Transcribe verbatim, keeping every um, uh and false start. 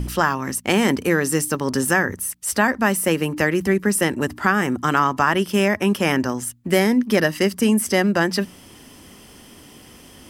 flowers, and irresistible desserts. Start by saving thirty-three percent with Prime on all body care and candles. Then get a fifteen-stem bunch of